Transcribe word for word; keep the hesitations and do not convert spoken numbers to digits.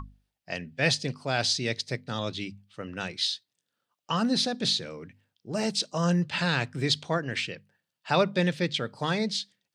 and best-in-class C X technology from NICE. On this episode, let's unpack this partnership, how it benefits our clients,